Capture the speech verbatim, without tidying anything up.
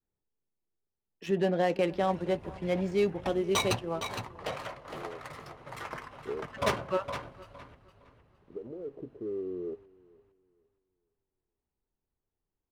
Je donnerais à quelqu'un peut-être pour finaliser ou pour faire des effets, tu vois. Ouais. Pourquoi ? Bah moi, écoute, euh...